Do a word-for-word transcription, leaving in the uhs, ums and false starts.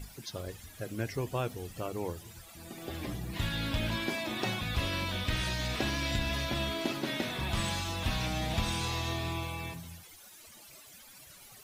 website at metro bible dot org.